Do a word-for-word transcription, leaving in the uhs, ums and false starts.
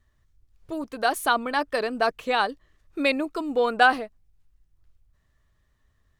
ਭੂਤ ਦਾ ਸਾਹਮਣਾ ਕਰਨ ਦਾ ਖਿਆਲ ਮੈਨੂੰ ਕੰਬਾਉਂਦਾ ਹੈ।